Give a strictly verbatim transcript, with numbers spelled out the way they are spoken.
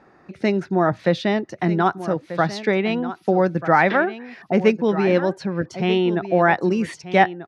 make things more efficient and not so frustrating for the driver, I think we'll be able to retain or at least get